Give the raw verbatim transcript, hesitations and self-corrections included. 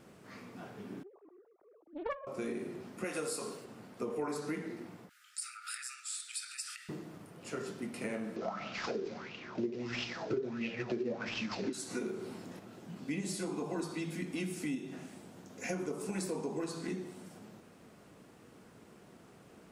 The presence of the Holy Spirit. Church became it's the ministry of the Holy Spirit. If we, if we have the fullness of the Holy Spirit,